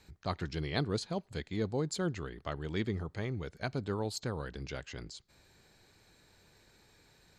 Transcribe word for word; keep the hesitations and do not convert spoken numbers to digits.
Doctor Ginny Andrus helped Vicki avoid surgery by relieving her pain with epidural steroid injections.